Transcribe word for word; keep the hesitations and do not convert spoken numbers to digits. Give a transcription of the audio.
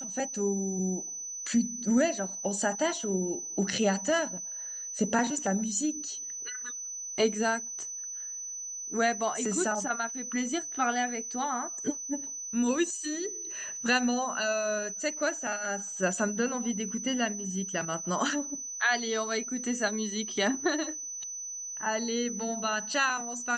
En fait, au plus, ouais, genre, on s'attache au, au créateur. C'est pas juste la musique. Exact. Ouais, bon, C'est écoute, ça. ça m'a fait plaisir de parler avec toi, hein. Moi aussi, vraiment. Euh, tu sais quoi, ça, ça, ça me donne envie d'écouter de la musique là maintenant. Allez, on va écouter sa musique. Allez, bon bah, ciao, on se parle.